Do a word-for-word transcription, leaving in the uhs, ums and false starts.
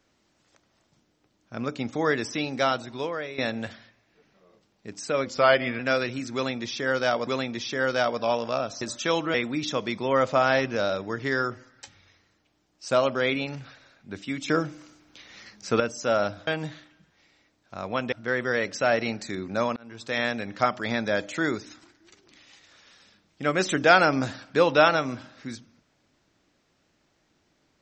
I'm looking forward to seeing God's glory, and it's so exciting to know that He's willing to share that with, willing to share that with all of us. His children, we shall be glorified. Uh, we're here celebrating the future. So that's uh, uh, one day very, very exciting to know and understand and comprehend that truth. You know, Mister Dunham, Bill Dunham, who's